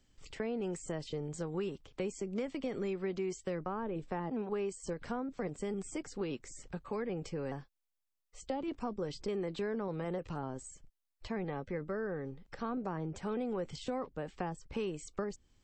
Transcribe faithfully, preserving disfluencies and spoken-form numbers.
training sessions a week. They significantly reduce their body fat and waist circumference in six weeks, according to a study published in the journal Menopause. Turn up your burn. Combine toning with short but fast-paced bursts.